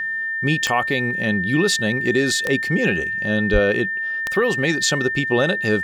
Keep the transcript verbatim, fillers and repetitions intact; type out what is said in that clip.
me talking and you listening, it is a community. And uh, it thrills me that some of the people in it have